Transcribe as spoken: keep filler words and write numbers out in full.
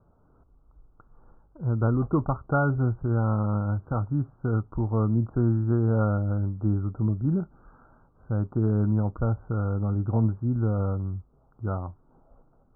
Euh, bah, l'autopartage, c'est un service pour euh, mutualiser euh, des automobiles. Ça a été mis en place euh, dans les grandes villes euh, il y a